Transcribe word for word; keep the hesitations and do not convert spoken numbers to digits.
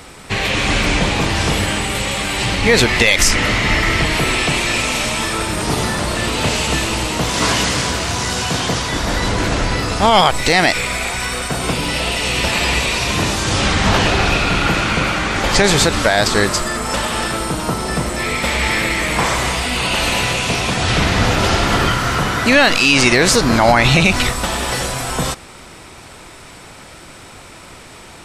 You guys are dicks. Oh, damn it. These guys are such bastards. Even on easy, they're just annoying.